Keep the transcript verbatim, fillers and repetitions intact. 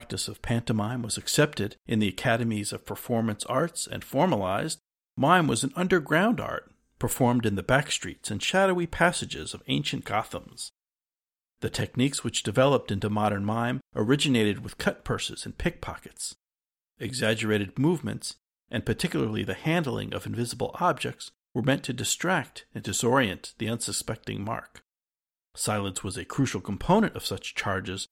practice of pantomime was accepted in the academies of performance arts and formalized, mime was an underground art, performed in the back streets and shadowy passages of ancient Gothams. The techniques which developed into modern mime originated with cut purses and pickpockets. Exaggerated movements, and particularly the handling of invisible objects, were meant to distract and disorient the unsuspecting mark. Silence was a crucial component of such charges